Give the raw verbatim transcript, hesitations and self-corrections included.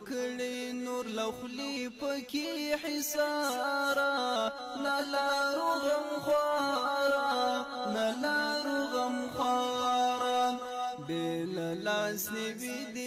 کړي نور لوخلی پکې حصارا نلارو غم خوارا نلارو غم خوارا بل لاس نیوی